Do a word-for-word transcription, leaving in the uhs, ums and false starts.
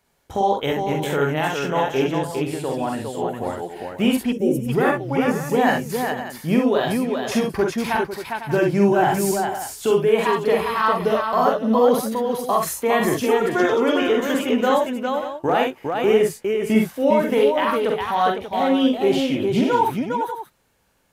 pull in international agencies, so on and so forth. These people represent U S to protect the U S So they have to have the utmost of standards. You know what's really interesting though, right, is before they act upon any issue, you know, you know